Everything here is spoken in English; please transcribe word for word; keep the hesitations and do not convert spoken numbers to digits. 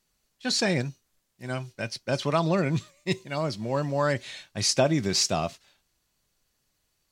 Just saying, you know, that's that's what I'm learning, you know, as more and more I, I study this stuff.